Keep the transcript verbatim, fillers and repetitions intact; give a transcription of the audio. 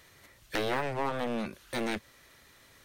A young woman in a